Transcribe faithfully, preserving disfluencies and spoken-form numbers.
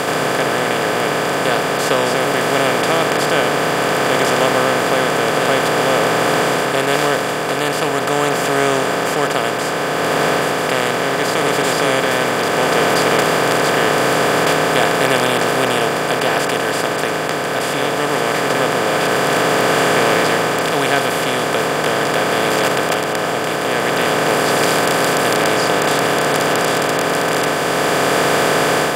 kind of ruining your wood. Yeah. So, so if we went on top instead, that gives a lot more room to play with the, the pipes below. And then we're, and then so we're going through four times. And we can still go to the side and just bolt it instead of screw. Yeah, and then we need, we need a, a gasket or something. A feel. Rubber washer. A rubber washer. It'll be a lot easier. Oh, we have a few, but there aren't that many. We have to buy more. Yeah, we did bolts. And we need some.